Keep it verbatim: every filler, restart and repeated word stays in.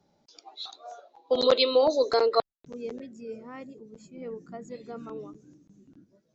umurimo w'ubuganga wawukuyemo igihe hari ubushyuhe bukaze bw'amanywa